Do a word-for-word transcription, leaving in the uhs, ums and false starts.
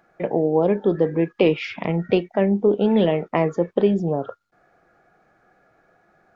over to the British and taken to England as a prisoner.